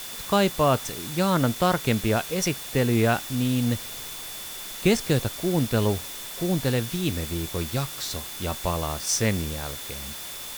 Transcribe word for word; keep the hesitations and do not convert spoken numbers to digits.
kaipaat Jaanan tarkempia esittelyjä, niin keskeytä kuuntelu, kuuntele viime viikon jakso ja palaa sen jälkeen.